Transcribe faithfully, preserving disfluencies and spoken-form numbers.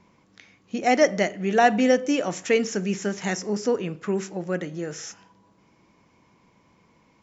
he added that reliability of train services has also improved over the years